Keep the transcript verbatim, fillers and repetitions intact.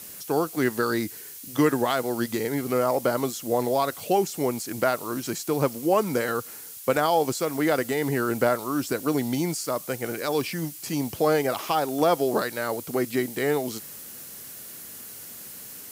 historically a very good rivalry game, even though Alabama's won a lot of close ones in Baton Rouge. They still have won there. But now all of a sudden we got a game here in Baton Rouge that really means something, and an L S U team playing at a high level right now with the way Jayden Daniels is